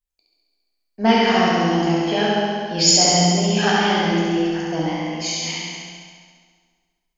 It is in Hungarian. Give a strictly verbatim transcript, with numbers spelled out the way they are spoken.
Meghárultatja és szeretné, ha elvinnék a temetésre.